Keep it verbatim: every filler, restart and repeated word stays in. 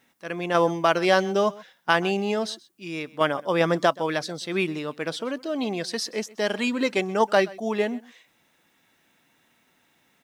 termina bombardeando a niños y, bueno, obviamente a población civil, digo, pero sobre todo niños. Es, es terrible que no calculen